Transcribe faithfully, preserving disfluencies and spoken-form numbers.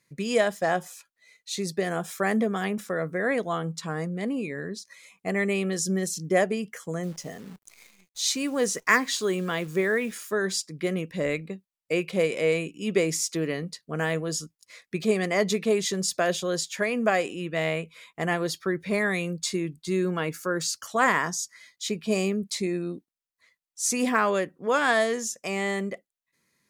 B F F. She's been a friend of mine for a very long time, many years, and her name is Miss Debbie Clinton. She was actually my very first guinea pig, aka eBay student, when I was became an education specialist trained by eBay, and I was preparing to do my first class. She came to see how it was, and